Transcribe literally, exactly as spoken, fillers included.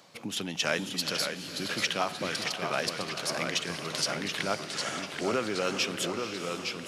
Ich muss dann entscheiden, ist das wirklich strafbar, ist das beweisbar, wird das eingestellt, wird das angeklagt, oder wir werden schon zu, oder wir werden schon